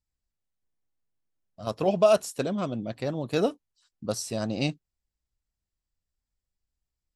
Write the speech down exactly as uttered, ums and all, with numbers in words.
هتروح بقى تستلمها من مكان وكده، بس يعني ايه.